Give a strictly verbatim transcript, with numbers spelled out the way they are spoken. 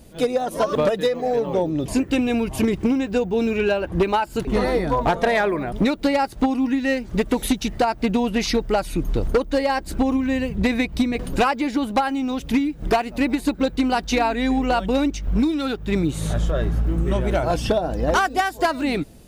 Chiria asta de, de mult, domnul. Suntem nemulțumiți, nu ne dă bonurile de masă a treia lună. Ne-au tăiat sporurile de toxicitate douăzeci și opt la sută. O tăiat sporurile de vechime. Trage jos banii noștri care trebuie să plătim la C R U-uri, la bănci, nu ne-au trimis. Așa este. Așa e. A, de asta vrem.